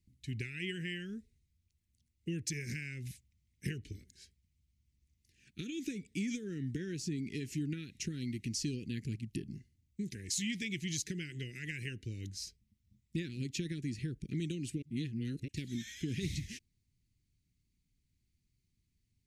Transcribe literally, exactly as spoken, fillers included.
to dye your hair or to have hair plugs. I don't think either are embarrassing if you're not trying to conceal it and act like you didn't. Okay, so you think if you just come out and go, I got hair plugs. Yeah, like check out these hair plugs. I mean, don't just walk, yeah, no, tapping your head.